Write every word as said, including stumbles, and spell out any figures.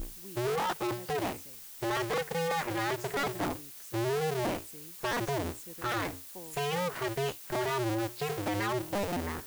week in pregnancy. After seven weeks of pregnancy is considered full.